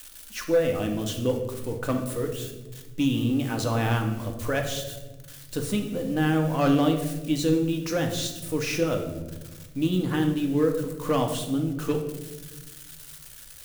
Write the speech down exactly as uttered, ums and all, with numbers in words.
Which way I must look for comfort, being as I am oppressed, to think that now our life is only dressed for show, mean handiwork of craftsmen, cook,